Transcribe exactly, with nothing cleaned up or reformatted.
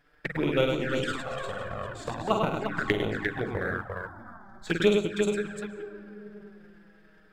So just, just,